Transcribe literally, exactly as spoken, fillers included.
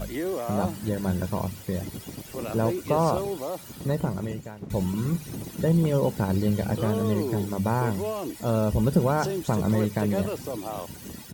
สำหรับเยอรมันและก็ออสเตรียแล้วก็ในฝั่งอเมริกันผมได้มีโอกาสเรียนกับอาจารย์อเมริกันมาบ้างเออผมรู้สึกว่าฝั่งอเมริกันเนี่ย